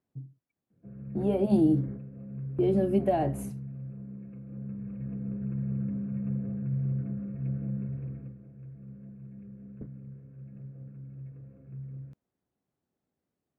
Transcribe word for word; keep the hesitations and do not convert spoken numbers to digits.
E aí? E as novidades?